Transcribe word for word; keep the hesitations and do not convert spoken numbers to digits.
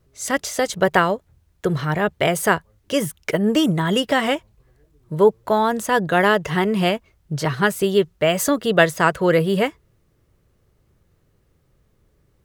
सच सच बताओ, तुम्हारा पैसा किस गंदी नाली का है? वो कौन सा गड़ा धन है जहाँ से ये पैसों की बरसात हो रही है?